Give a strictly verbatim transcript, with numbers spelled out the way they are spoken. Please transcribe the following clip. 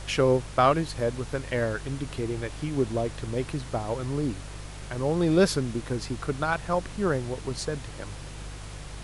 Shove bowed his head with an air indicating that he would like to make his bow and leave, and only listened because he could not help hearing what was said to him.